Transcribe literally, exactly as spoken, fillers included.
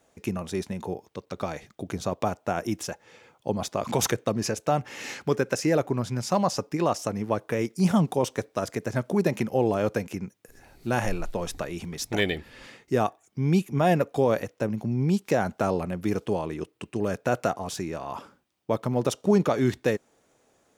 Sekin on siis niin kuin, totta kai kukin saa päättää itse omasta koskettamisestaan, mutta että siellä kun on siinä samassa tilassa, niin vaikka ei ihan koskettaisi, että siinä kuitenkin ollaan jotenkin lähellä toista ihmistä. Niin, niin. Ja mi- mä en koe, että niin kuin mikään tällainen virtuaalijuttu tulee tätä asiaa, vaikka me oltaisiin kuinka yhteen